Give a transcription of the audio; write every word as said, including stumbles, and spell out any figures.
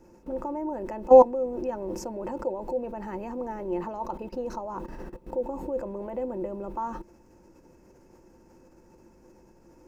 มันก็ไม่เหมือนกันเพราะว่ามึงอย่างสมมุติถ้าเกิดว่ากูมีปัญหาที่ทำงานอย่างเงี้ยทะเลาะกับพี่ๆเขาอะกูก็คุยกับมึงไม่ได้เหมือนเดิมแล้วป่ะ